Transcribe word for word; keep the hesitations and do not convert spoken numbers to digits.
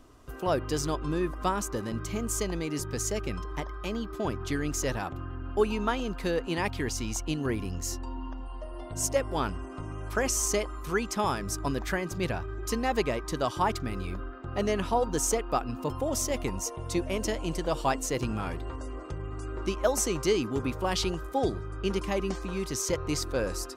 Float does not move faster than ten centimeters per second at any point during setup, or you may incur inaccuracies in readings. Step one. Press Set three times on the transmitter to navigate to the height menu, and then hold the Set button for four seconds to enter into the height setting mode. The L C D will be flashing full, indicating for you to set this first.